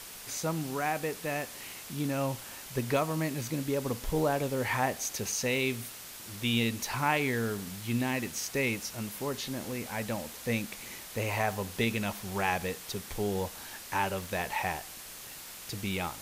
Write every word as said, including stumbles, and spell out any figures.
some rabbit that, you know, the government is going to be able to pull out of their hats to save the entire United States. Unfortunately, I don't think they have a big enough rabbit to pull out of that hat, to be honest.